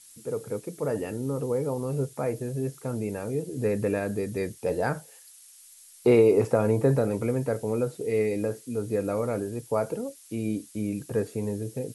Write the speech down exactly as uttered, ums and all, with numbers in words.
pero creo que por allá en Noruega, uno de esos países escandinavios, de, de, la, de, de, de allá, eh, estaban intentando implementar como los, eh, las- los días laborales de cuatro y, y tres fines de, se-